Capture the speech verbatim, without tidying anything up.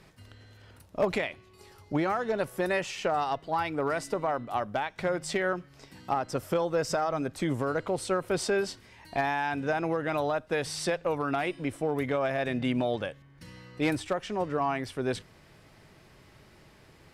Okay, we are going to finish uh, applying the rest of our, our back coats here uh, to fill this out on the two vertical surfaces, and then we're going to let this sit overnight before we go ahead and demold it. The instructional drawings for this